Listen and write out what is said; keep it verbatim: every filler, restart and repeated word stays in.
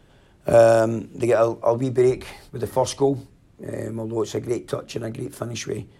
Um, they get a, a wee break with the first goal, um, although it's a great touch and a great finish with